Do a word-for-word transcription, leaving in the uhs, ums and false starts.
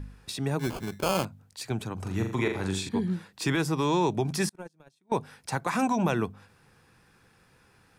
열심히 하고 있으니까 지금처럼 더 예쁘게 봐주시고 음. 집에서도 몸짓을 하지 마시고 자꾸 한국말로